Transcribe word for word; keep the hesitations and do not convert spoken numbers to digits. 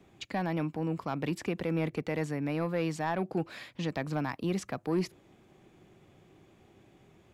Na ňom ponúkla britskej premiérke Therese Mayovej záruku, že tzv. Írska poistka